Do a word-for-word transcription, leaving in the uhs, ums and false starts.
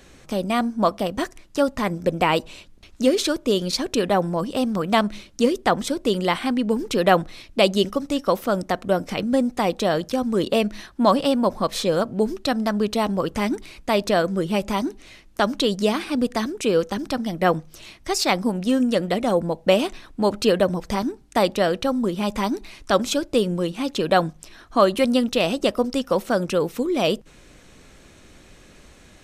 Cày Nam, Mỏ Cày Bắc, Châu Thành, Bình Đại với số tiền sáu triệu đồng mỗi em mỗi năm, với tổng số tiền là hai mươi bốn triệu đồng. Đại diện công ty cổ phần tập đoàn Khải Minh tài trợ cho mười em, mỗi em một hộp sữa bốn trăm năm mươi gram mỗi tháng, tài trợ mười hai tháng. Tổng trị giá hai mươi tám triệu tám trăm ngàn đồng. Khách sạn Hùng Dương nhận đỡ đầu một bé, một triệu đồng một tháng, tài trợ trong mười hai tháng, tổng số tiền mười hai triệu đồng. Hội Doanh nhân trẻ và công ty cổ phần rượu Phú Lễ